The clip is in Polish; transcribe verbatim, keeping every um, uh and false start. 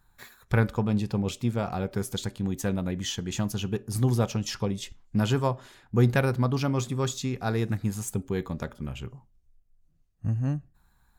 prędko będzie to możliwe, ale to jest też taki mój cel na najbliższe miesiące, żeby znów zacząć szkolić na żywo, bo internet ma duże możliwości, ale jednak nie zastępuje kontaktu na żywo. Mhm.